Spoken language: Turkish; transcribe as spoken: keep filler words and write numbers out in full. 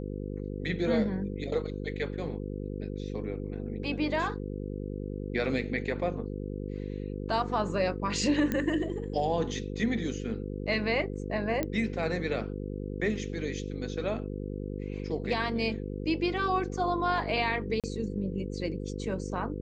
Bir Hı bira hı. yarım ekmek yapıyor mu? Evet, soruyorum yani Bir bilmediğim bira için. Yarım ekmek yapar mı? daha fazla yapar. Aa, ciddi mi diyorsun? Evet, evet. Bir tane bira. Beş bira içtim mesela. Çok Yani ekmek. bir bira ortalama eğer beş yüz mililitrelik içiyorsan